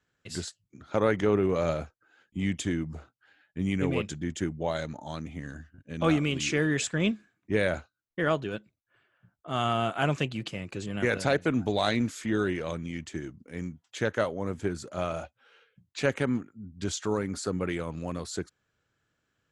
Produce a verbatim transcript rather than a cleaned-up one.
Just how do I go to uh, YouTube and you know what, what to do to why I'm on here? And oh, you mean leave. Share your screen? Yeah. Here, I'll do it. Uh, I don't think you can because you're not. Yeah, type in Blind Fury on YouTube and check out one of his. Uh, check him destroying somebody on one oh six.